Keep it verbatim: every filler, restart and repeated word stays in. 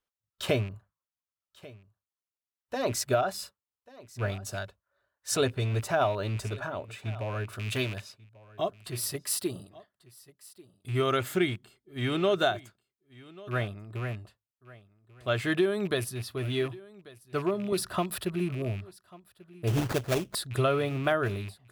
King. King. Thanks, Gus, Thanks, Rain said, slipping the towel into the pouch he borrowed from Jameis. Up to sixteen. You're a freak, you know that. Rain grinned. Pleasure doing business with you. The room was comfortably warm, the heater plates glowing merrily